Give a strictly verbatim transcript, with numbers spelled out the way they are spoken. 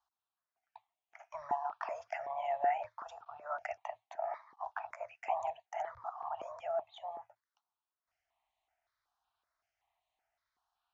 Impanuka y'ikamyo yabaye kuri uyu wa gatatu mu kagari ka Nyarutarama umurenge wa Byumba.